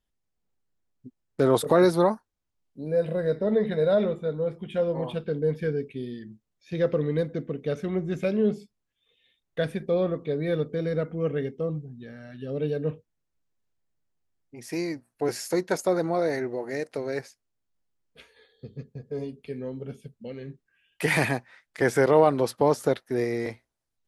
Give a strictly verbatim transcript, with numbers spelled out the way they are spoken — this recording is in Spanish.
¿De los cuales, bro? El reggaetón en general, o sea, no he escuchado Oh, mucha tendencia de que siga prominente, porque hace unos diez años casi todo lo que había en la tele era puro reggaetón, ya, y ahora ya no. y sí, pues ahorita está de moda el bogueto, ¿ves? ¿Qué nombres se ponen? Que, que se roban los pósters de,